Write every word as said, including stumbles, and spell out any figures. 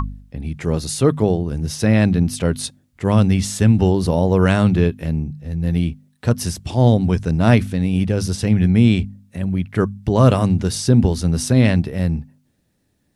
And he draws a circle in the sand and starts drawing these symbols all around it. And, and then he cuts his palm with a knife, and he does the same to me. And we drip blood on the symbols in the sand. And